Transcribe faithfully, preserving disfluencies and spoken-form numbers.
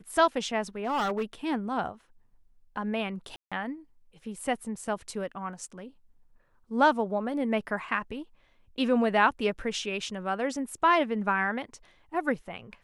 Selfish as we are, we can love. A man can, if he sets himself to it honestly. Love a woman and make her happy, even without the appreciation of others, in spite of environment, everything.